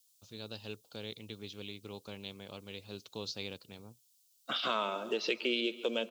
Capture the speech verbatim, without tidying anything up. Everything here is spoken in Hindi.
काफ़ी ज़्यादा हेल्प करे इंडिविजुअली ग्रो करने में और मेरे हेल्थ को सही रखने में? हाँ, जैसे कि एक तो मैं